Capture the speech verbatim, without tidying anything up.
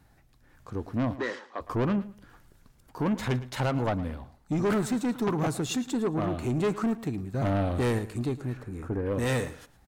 그렇군요. 네. 아, 그거는, 그건 잘, 잘한 것 같네요. 이거는 세제적으로 봐서 실제적으로 아. 굉장히 큰 혜택입니다. 아. 예, 굉장히 큰 혜택이에요. 그래요? 네.